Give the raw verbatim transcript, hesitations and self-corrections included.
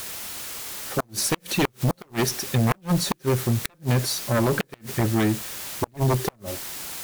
For the safety of motorists, emergency telephone cabinets are located every within the tunnel.